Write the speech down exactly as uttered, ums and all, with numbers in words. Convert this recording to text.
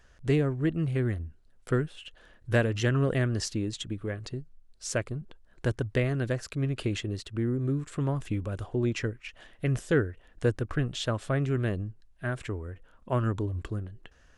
They are written herein, first, that a general amnesty is to be granted, second, that the ban of excommunication is to be removed from off you by the Holy Church, and third, that the prince shall find your men, afterward, honorable employment.